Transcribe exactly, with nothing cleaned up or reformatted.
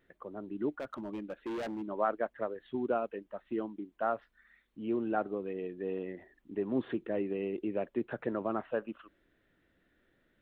con Andy Lucas, como bien decía, Nino Vargas, Travesura, Tentación, Vintage y un largo de, de, de música y de, y de artistas que nos van a hacer disfrutar